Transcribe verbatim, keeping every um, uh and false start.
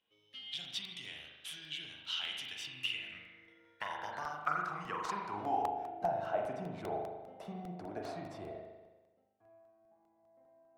让经典滋润孩子的心田。宝宝吧儿童有声读物，带孩子进入听读的世界。